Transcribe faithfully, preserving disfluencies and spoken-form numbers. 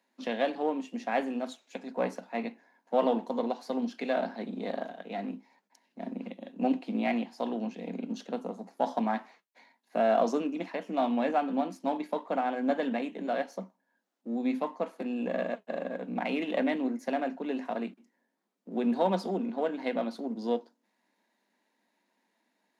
شغال هو مش مش عازل نفسه بشكل كويس أو حاجة، فهو لو لا قدر الله حصل له مشكلة هي يعني يعني ممكن يعني يحصل له مش... المشكلة تتفاقم معاه. فأظن دي من الحاجات المميزة عند المهندس، إن هو بيفكر على المدى البعيد إيه اللي هيحصل، وبيفكر في معايير الأمان والسلامة لكل اللي حواليه، وإن هو مسؤول، إن هو اللي هيبقى مسؤول بالظبط.